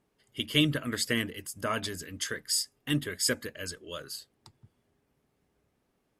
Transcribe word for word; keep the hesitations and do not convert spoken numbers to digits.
He came to understand its dodges and tricks, and to accept it as it was.